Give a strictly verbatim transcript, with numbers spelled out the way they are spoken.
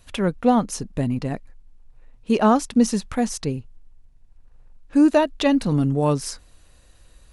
After a glance at Bennydeck, he asked Missus Presty who that gentleman was.